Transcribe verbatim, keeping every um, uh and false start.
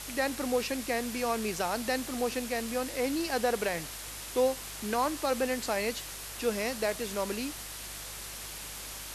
then promotion can be on Mizan, then promotion can be on any other brand. तो non permanent signage जो है that is normally